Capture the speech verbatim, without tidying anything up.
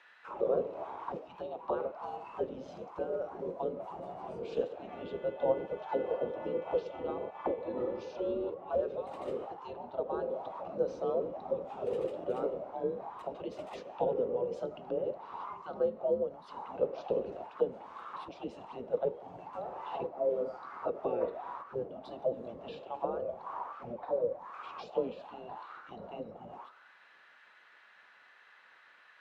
E tem a parte da visita enquanto chefe da Igreja Católica, portanto, altamente pastoral, que nos leva a ter um trabalho de coordenação muito durado com a Conferência Episcopal de Angola e Santo Tomé e também com a Anunciatura Apostólica. Portanto, o senhor Excelentíssimo Presidente da República ficou a par do desenvolvimento deste trabalho, com as questões que entende